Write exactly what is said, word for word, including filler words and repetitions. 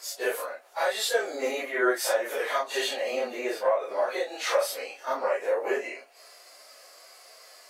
It's different. I just know many of you are excited for the competition A M D has brought to the market, and trust me, I'm right there with you.